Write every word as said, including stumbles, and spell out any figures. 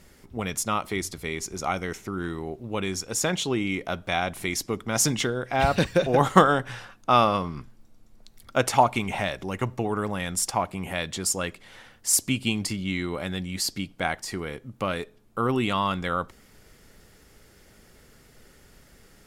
when it's not face-to-face is either through what is essentially a bad Facebook Messenger app or um, a talking head, like a Borderlands talking head, just like speaking to you and then you speak back to it. But early on, there are